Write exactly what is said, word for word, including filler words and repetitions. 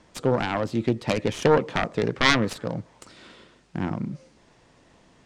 school hours, you could take a shortcut through the primary school. Um,